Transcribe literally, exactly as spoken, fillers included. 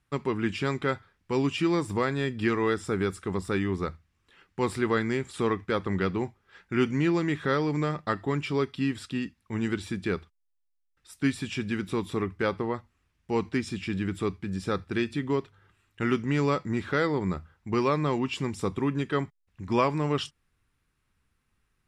Павличенко получила звание Героя Советского Союза. После войны в сорок пятом году Людмила Михайловна окончила Киевский университет. С тысяча девятьсот сорок пятого по тысяча девятьсот пятьдесят третий год Людмила Михайловна была научным сотрудником Главного штаба